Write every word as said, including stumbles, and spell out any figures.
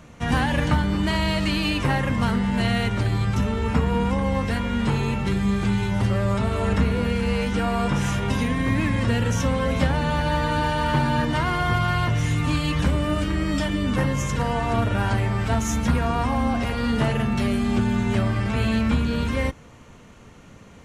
Hermannelig, Hermannelig, troloven i likföre, jag bjuder så gärna i kunden väl svara endast ja eller nej om vi vill.